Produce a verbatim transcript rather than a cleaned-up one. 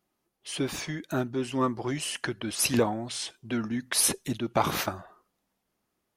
Ce fut un besoin brusque de silence, de luxe et de parfum.